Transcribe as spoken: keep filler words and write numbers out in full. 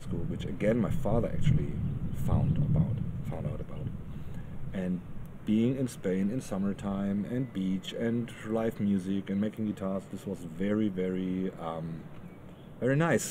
school, which again my father actually found about, found out about. And being in Spain in summertime and beach and live music and making guitars, this was very, very, um, very nice.